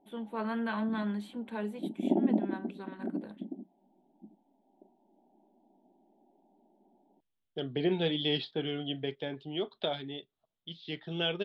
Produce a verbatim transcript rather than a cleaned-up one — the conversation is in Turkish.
olsun falan da onunla anlaşayım tarzı hiç düşünmedim ben bu zamana kadar. Yani benim de hani ile eşit arıyorum gibi beklentim yok da hani hiç yakınlarda